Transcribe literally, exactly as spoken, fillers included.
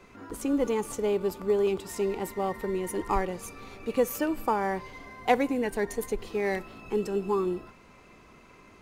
Seeing the dance today was really interesting as well for me as an artist, because so far everything that's artistic here in Dunhuang